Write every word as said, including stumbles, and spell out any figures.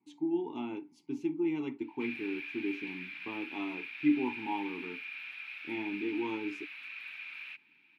school uh, specifically had like the Quaker tradition, but uh, people were from all over, and it was